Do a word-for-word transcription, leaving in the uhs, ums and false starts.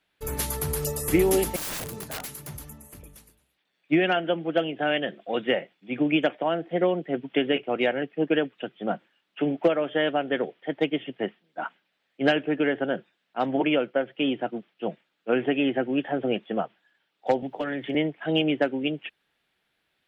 브이오에이 생각입니다. 유엔 안전보장이사회는 어제 미국이 작성한 새로운 대북제재 결의안을 표결에 붙였지만 중국과 러시아의 반대로 채택에 실패했습니다. 이날 표결에서는 안보리 열다섯 개 이사국 중 열세 개 이사국이 찬성했지만 거부권을 지닌 상임 이사국인